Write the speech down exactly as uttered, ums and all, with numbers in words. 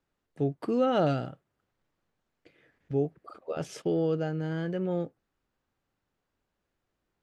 僕は僕はそうだな、でも